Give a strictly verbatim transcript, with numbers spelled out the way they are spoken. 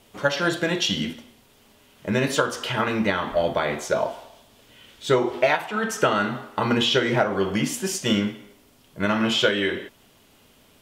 Pressure has been achieved, and then it starts counting down all by itself. So after it's done, I'm gonna show you how to release the steam, and then I'm gonna show you